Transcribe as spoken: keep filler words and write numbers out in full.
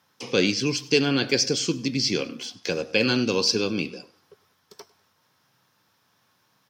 Molts països tenen aquestes subdivisions, que depenen de la seva mida.